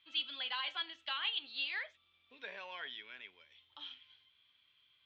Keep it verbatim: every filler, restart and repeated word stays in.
even laid eyes on this guy in years? Who the hell are you, anyway? Oh,